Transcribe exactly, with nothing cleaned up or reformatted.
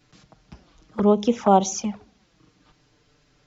уроки фарси